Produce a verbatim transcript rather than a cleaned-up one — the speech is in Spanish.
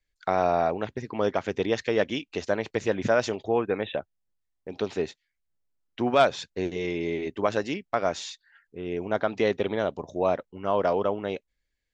a una especie como de cafeterías que hay aquí que están especializadas en juegos de mesa. Entonces, tú vas, eh, tú vas allí, pagas eh, una cantidad determinada por jugar una hora, hora, una, y-